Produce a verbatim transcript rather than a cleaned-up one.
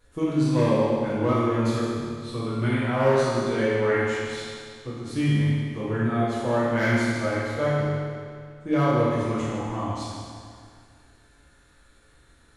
Food is low and weather uncertain, so that many hours of the day were anxious. But this evening, though we're not as far advanced as I expected, the outlook is much more promising.